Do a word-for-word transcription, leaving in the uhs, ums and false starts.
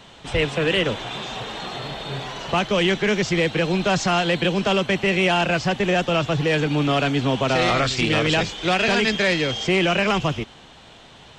En febrero. Paco, yo creo que si le preguntas a le pregunta a Lopetegui a Arrasate, le da todas las facilidades del mundo ahora mismo para... Sí, ahora sí, ahora sí. Lo arreglan y, entre ellos. Sí, lo arreglan fácil.